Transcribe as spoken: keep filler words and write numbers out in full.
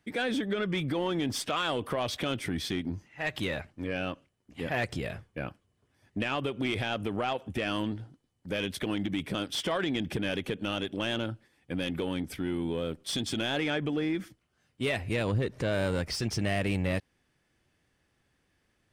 You guys are going to be going in style cross country, Seton. Heck yeah. Yeah. yeah. Heck yeah. Yeah. Now that we have the route down, that it's going to be con- starting in Connecticut, not Atlanta, and then going through uh, Cincinnati, I believe. Yeah, yeah, we'll hit uh, like Cincinnati next.